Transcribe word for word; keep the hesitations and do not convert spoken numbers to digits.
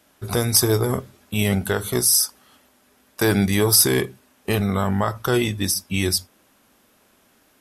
envuelta en seda y encajes, tendióse en la hamaca y esperó.